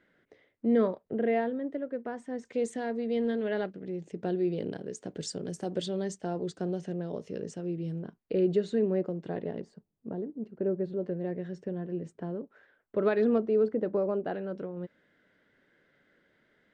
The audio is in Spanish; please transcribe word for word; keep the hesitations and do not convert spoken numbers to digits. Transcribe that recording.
No, realmente lo que pasa es que esa vivienda no era la principal vivienda de esta persona. Esta persona estaba buscando hacer negocio de esa vivienda. Eh, yo soy muy contraria a eso, ¿vale? Yo creo que eso lo tendría que gestionar el Estado por varios motivos que te puedo contar en otro momento.